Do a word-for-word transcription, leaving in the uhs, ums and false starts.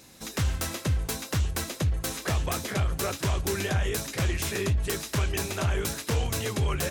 В кабаках братва гуляет, кореши те вспоминают, кто в неволе